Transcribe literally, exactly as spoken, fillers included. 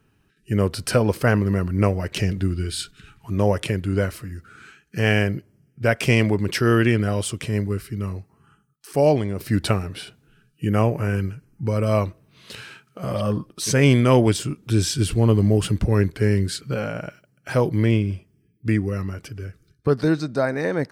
you know, to tell a family member, no, I can't do this, or no, I can't do that for you. And that came with maturity, and that also came with, you know, falling a few times, you know, and, but uh, uh, saying no was, this is one of the most important things that helped me be where I'm at today. But there's a dynamic